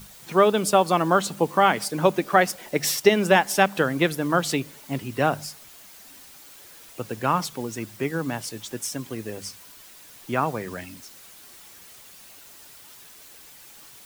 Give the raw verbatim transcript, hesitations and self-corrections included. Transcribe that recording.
throw themselves on a merciful Christ and hope that Christ extends that scepter and gives them mercy, and he does. But the gospel is a bigger message that's simply this: Yahweh reigns.